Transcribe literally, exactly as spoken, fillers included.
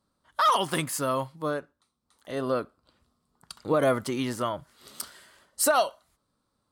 I don't think so, but hey, look, whatever, to each his own. So,